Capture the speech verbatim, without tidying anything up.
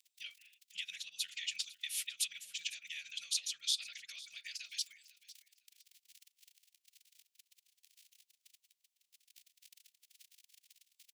you know, get the next level of certification. So if, you know, something unfortunate should happen again and there's no cell service, I'm not going to be caught with my pants down, basically.